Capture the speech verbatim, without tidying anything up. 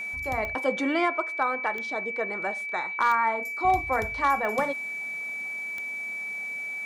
Scared. अच्छा जुल्ले या पाकिस्तान तारी शादी करने वास्ते I call for a cab and when it